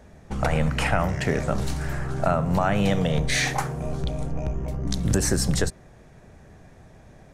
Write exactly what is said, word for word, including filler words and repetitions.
I encounter them. Uh, my image, this is just